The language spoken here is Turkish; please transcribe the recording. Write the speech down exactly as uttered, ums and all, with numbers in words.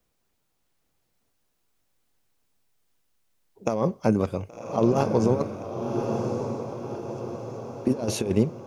Tamam, hadi bakalım. Allah o zaman bir daha söyleyeyim.